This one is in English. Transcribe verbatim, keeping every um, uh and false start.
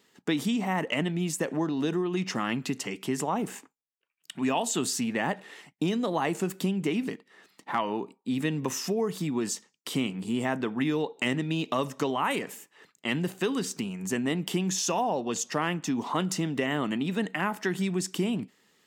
but he had enemies that were literally trying to take his life. We also see that in the life of King David, how even before he was king, he had the real enemy of Goliath and the Philistines, and then King Saul was trying to hunt him down, and even after he was king,